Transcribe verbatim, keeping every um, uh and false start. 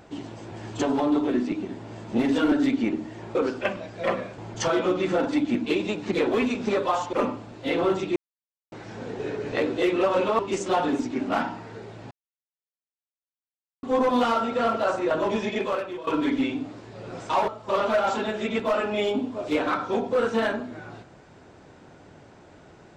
চোখ বন্ধ করে জিকির, নির্জনের জিকির, ছয় লতিফার জিকির, এই দিক থেকে ওই দিক থেকে পাস করুন, এইভাবে জিকির, এইগুলো হলো ইসলামের জিকির না। নবী জিকির করেননি বলেন দেখি, খোলাফায়ে রাশিদিন জিকির করেননি, খুব করেছেন।